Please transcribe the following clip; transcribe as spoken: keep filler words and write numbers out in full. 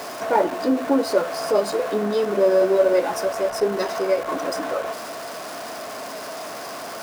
Hall, impulsor, socio y miembro de honor de la Asociación Gallega de Compositores.